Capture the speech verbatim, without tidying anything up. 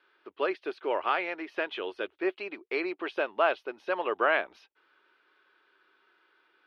the place to score high-end essentials at fifty to eighty percent less than similar brands.